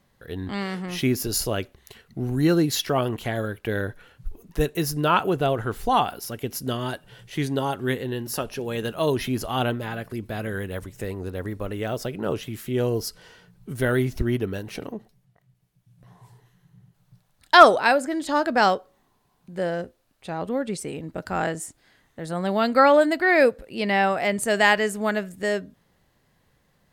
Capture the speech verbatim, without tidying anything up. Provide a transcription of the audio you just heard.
And mm-hmm. she's this like really strong character that is not without her flaws. Like it's not, she's not written in such a way that, oh, she's automatically better at everything than everybody else. Like, no, she feels very three-dimensional. Oh, I was going to talk about the child orgy scene because there's only one girl in the group, you know, and so that is one of the